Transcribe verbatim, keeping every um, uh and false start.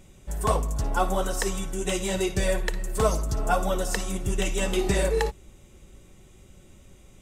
Float, I wanna see you do that yummy bear. Float, I wanna see you do that yummy bear.